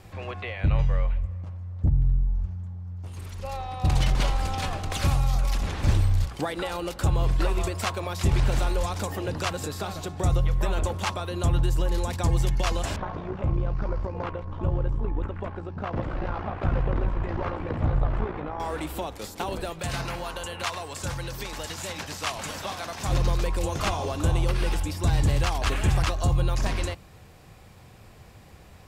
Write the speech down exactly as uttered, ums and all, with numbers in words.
With Dan on, bro. Right now on the come up, lately been talking my shit because I know I come from the gutter since I was your brother. Then I go pop out in all of this linen like I was a baller. How can you hate me? I'm coming from under. Nowhere to sleep, what the fuck is a cover? Now I pop out of the list and they run on me until I stop tweaking. I already fucked us. I was down bad, I know I done it all. I was serving the fiends like this ain't dissolved. If I got a problem, I'm making one call. While none of your niggas be sliding at all. But it's like an oven, I'm packing that.